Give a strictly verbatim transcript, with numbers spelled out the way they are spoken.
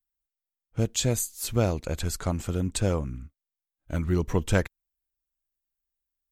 Her chest swelled at his confident tone. "And we'll protect